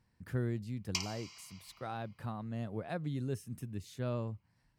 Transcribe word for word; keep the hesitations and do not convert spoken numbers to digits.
Encourage you to like, subscribe, comment wherever you listen to the show.